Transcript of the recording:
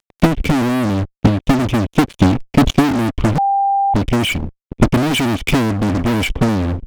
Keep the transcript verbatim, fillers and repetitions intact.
F P Riley in seventeen sixty could certainly provide application, but the measure was killed by the British plan.